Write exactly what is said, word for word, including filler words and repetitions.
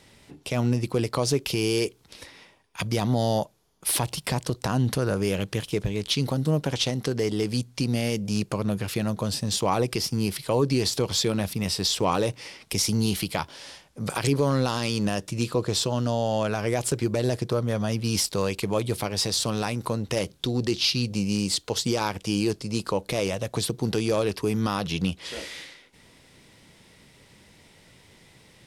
che è una di quelle cose che abbiamo faticato tanto ad avere. Perché? Perché il cinquantuno per cento delle vittime di pornografia non consensuale, che significa, o di estorsione a fine sessuale, che significa arrivo online, ti dico che sono la ragazza più bella che tu abbia mai visto e che voglio fare sesso online con te, tu decidi di sposarti, io ti dico ok, a questo punto io ho le tue immagini. Certo.